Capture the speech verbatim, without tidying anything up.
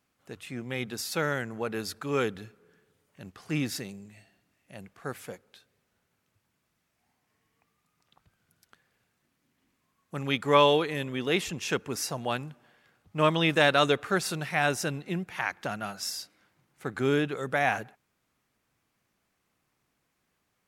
that you may discern what is good and pleasing and perfect. When we grow in relationship with someone, normally that other person has an impact on us, for good or bad.